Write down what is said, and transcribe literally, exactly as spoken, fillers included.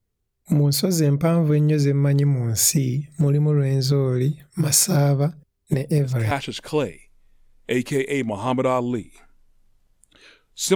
Mu nsozi empanvu ennyo ze mmanyi mu nsi mulimu Rwenzori, Masaba ne Everett. Cassius Clay, aka Muhammad Ali.